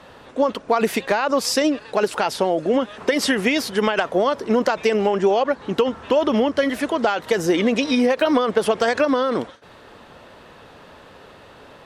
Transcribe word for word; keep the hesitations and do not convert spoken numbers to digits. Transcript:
Quanto qualificado, sem qualificação alguma, tem serviço demais da conta e não está tendo mão de obra, então todo mundo está em dificuldade, quer dizer, e ninguém e reclamando, o pessoal está reclamando.